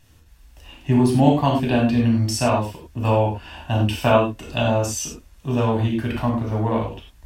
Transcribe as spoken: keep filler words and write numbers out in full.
He was more confident in himself, though, and felt as though he could conquer the world.